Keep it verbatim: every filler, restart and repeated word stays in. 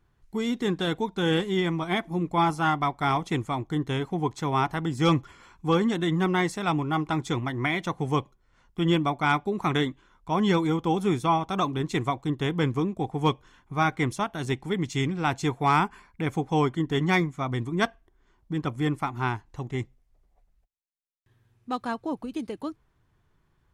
Quỹ tiền tệ quốc tế I M F hôm qua ra báo cáo triển vọng kinh tế khu vực châu Á-Thái Bình Dương với nhận định năm nay sẽ là một năm tăng trưởng mạnh mẽ cho khu vực. Tuy nhiên, báo cáo cũng khẳng định có nhiều yếu tố rủi ro tác động đến triển vọng kinh tế bền vững của khu vực và kiểm soát đại dịch covid mười chín là chìa khóa để phục hồi kinh tế nhanh và bền vững nhất. Biên tập viên Phạm Hà thông tin. Báo cáo của Quỹ tiền tệ quốc